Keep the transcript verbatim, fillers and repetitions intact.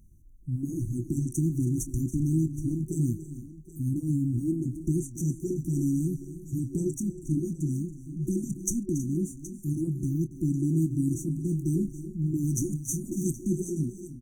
मैं हॉटेलच्या व्यवस्थापनाला फोन केला आणि आम्ही नुकतेच चेक-इन केलेल्या हॉटेलच्या खोलीतल्या डीलक्सची टॉयलेट्स आणि डास पडलेल्या बेडशीटबद्दल माझे चिड व्यक्त केले.